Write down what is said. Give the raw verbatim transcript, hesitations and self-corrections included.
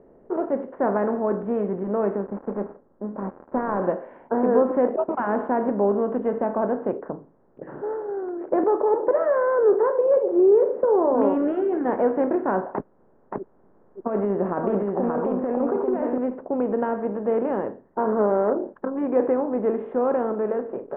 Se você, tipo, você vai num rodízio de noite, você fica empaçada. Se você tomar chá de boldo, no outro dia você acorda seca. Eu vou comprar, não sabia disso. Menina, eu sempre faço. Rodízio de Habib's, como se ele nunca tivesse visto comida na vida dele antes. Aham. Amiga, tem um vídeo ele chorando, ele assim...